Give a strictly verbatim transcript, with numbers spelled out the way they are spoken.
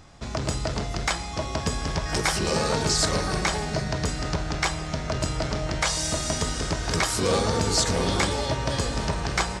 The flood is coming. The flood is coming.